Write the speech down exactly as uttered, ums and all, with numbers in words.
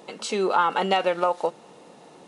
to um, another local